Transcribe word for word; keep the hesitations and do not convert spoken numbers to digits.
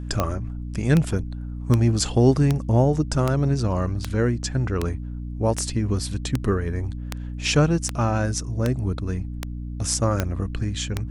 time, the infant, whom he was holding all the time in his arms very tenderly, whilst he was vituperating, shut its eyes languidly, a sign of repletion.